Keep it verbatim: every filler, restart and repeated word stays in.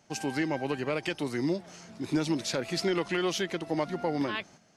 του Δήμου από εδώ και πέρα και του Δήμου, με την αίσθηση ότι εξ αρχής είναι η ολοκλήρωση και του κομματιού που απομένει.